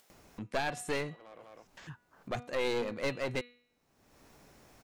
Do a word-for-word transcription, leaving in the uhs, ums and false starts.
juntarse. Bast eh, eh, eh,